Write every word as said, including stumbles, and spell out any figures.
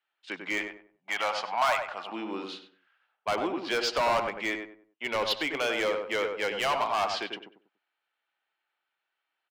to get get us a mic, because we was like we was just starting to get, you know, speaking of your your, your Yamaha situation.